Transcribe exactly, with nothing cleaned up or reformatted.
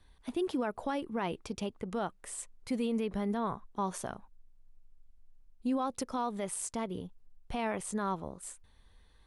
I think you are quite right to take the books to the Indépendant also. You ought to call this study Paris novels.